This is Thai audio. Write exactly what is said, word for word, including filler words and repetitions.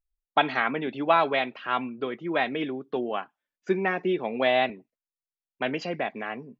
ปัญหามันอยู่ที่ว่าแวนทำโดยที่แวนไม่รู้ตัวซึ่งหน้าที่ของแวนมันไม่ใช่แบบนั้น